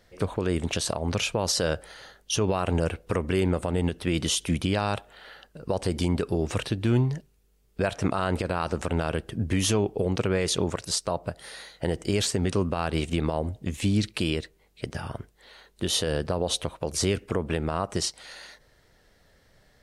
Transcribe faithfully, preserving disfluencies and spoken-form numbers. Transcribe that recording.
toch wel eventjes anders was. Uh, zo waren er problemen van in het tweede studiejaar. Wat hij diende over te doen, werd hem aangeraden voor naar het B U Z O-onderwijs over te stappen. En het eerste middelbaar heeft die man vier keer gedaan. Dus uh, dat was toch wel zeer problematisch.